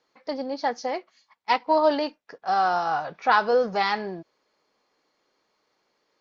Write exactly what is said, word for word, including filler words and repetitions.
একটা জিনিস আছে, অ্যাকোহলিক ট্রাভেল ভ্যান।